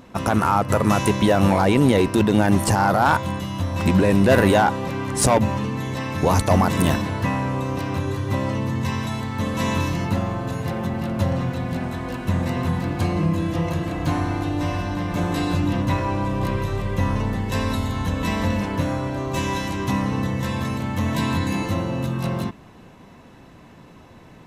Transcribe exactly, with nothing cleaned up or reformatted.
Akan alternatif yang lain yaitu dengan cara di blender ya, sob buah tomatnya.